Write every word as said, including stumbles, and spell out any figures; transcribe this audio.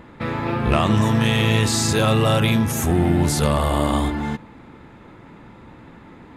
L'hanno messa alla rinfusa